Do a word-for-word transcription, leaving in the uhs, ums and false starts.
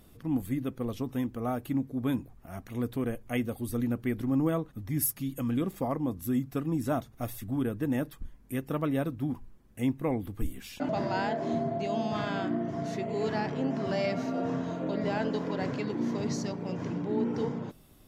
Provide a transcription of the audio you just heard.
promovida pela J M P L A aqui no Cubango. A preletora Aida Rosalina Pedro Manuel disse que a melhor forma de eternizar a figura de Neto é trabalhar duro em prol do país. Falar de uma figura indelével, olhando por aquilo que foi o seu contributo.